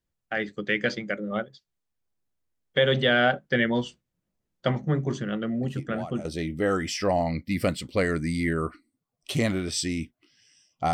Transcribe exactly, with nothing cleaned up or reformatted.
a discotecas y en carnavales, pero ya tenemos, estamos como incursionando en muchos planes. As a very strong defensive player of the year candidacy.